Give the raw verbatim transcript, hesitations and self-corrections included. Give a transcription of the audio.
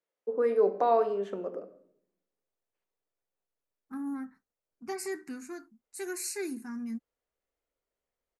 不会有报应什么的。嗯，但是比如说这个是一方面，